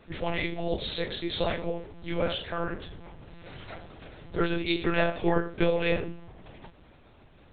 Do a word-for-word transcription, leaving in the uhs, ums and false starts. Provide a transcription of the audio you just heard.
twenty volt, sixty cycle U S current. There's an Ethernet port built in.